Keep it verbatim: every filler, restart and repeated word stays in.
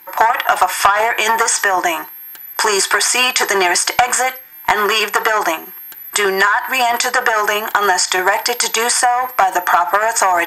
Report of a fire in this building. Please proceed to the nearest exit and leave the building. Do not re-enter the building unless directed to do so by the proper authority.